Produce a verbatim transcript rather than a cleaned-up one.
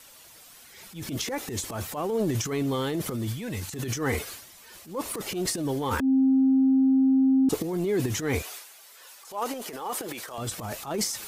You can check this by following the drain line from the unit to the drain. Look for kinks in the line or near the drain. Clogging can often be caused by ice,